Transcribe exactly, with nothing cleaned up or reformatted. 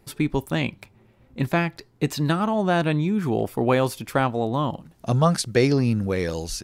most people think. In fact, it's not all that unusual for whales to travel alone. Amongst baleen whales,